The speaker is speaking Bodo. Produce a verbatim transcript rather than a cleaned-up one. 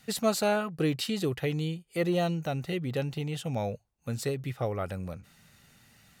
क्रिसमासआ ब्रैथि जौथाइनि एरियान दान्थे-बिदान्थेनि समाव मोनसे बिफाव लादोंमोन।